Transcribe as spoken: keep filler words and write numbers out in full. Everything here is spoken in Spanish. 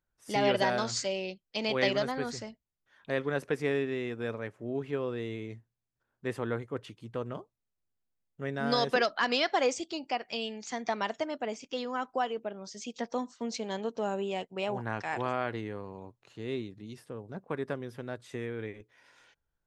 La Sí, o verdad no sea, sé. En el o hay alguna Tayrona no especie, sé. hay alguna especie de, de, de refugio, de, de zoológico chiquito, ¿no? ¿No hay nada de No, eso? pero a mí me parece que en, Car- en Santa Marta me parece que hay un acuario, pero no sé si está todo funcionando todavía. Voy a Un buscar. acuario, ok, listo. Un acuario también suena chévere.